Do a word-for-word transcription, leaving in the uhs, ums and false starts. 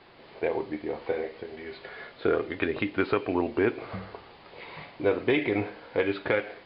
That would be the authentic thing to use. So you're going to heat this up a little bit. Now the bacon, I just cut